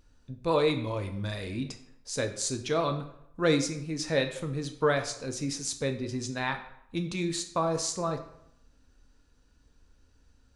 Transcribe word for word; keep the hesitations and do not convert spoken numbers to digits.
"By my maid," said Sir John, raising his head from his breast as he suspended his nap, induced by a slight